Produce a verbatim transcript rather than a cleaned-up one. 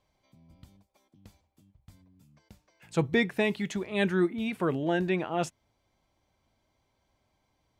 So big thank you to Andrew E. for lending us